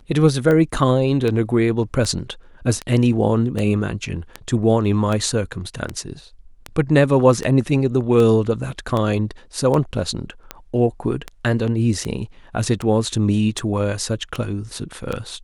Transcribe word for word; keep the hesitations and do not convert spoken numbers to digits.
It was a very kind and agreeable present, as anyone may imagine, to one in my circumstances. But never was anything in the world of that kind so unpleasant, awkward, and uneasy as it was to me to wear such clothes at first.